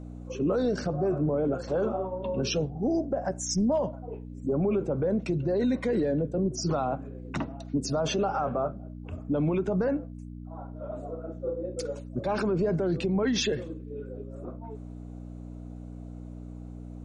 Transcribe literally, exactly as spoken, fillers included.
שלא יכבד מועל אחר, לשם הוא בעצמו ימול את הבן כדי לקיים את המצווה, מצווה של האבא, למול את הבן. וככה מביא הדרכי מוישה.